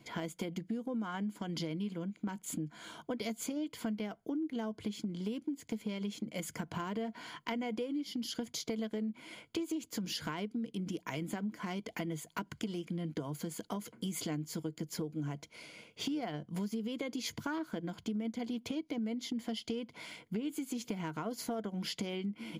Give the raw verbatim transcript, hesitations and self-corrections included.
heißt der Debütroman von Jenny Lund-Matzen und erzählt von der unglaublichen, lebensgefährlichen Eskapade einer dänischen Schriftstellerin, die sich zum Schreiben in die Einsamkeit eines abgelegenen Dorfes auf Island zurückgezogen hat. Hier, wo sie weder die Sprache noch die Mentalität der Menschen versteht, will sie sich der Herausforderung stellen,